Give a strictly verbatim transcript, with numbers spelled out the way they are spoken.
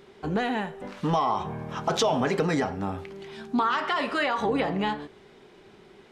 係咩？媽，阿莊唔係啲咁嘅人啊！馬家如果有好人㗎。